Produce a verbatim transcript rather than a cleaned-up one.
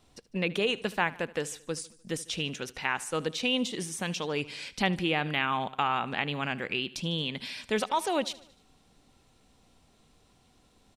negate the fact that this was this change was passed. So the change is essentially ten p.m. now, um, anyone under eighteen. There's also a ch-